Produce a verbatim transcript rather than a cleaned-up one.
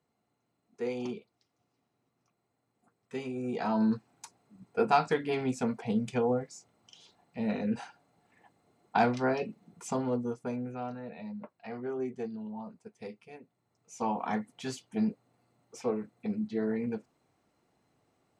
they they um the doctor gave me some painkillers, and I've read some of the things on it, and I really didn't want to take it, so I've just been sort of enduring the